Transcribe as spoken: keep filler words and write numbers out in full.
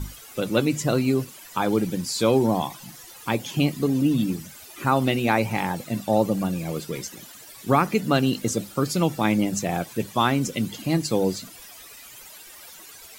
But let me tell you, I would have been so wrong. I can't believe how many I had and all the money I was wasting. Rocket Money is a personal finance app that finds and cancels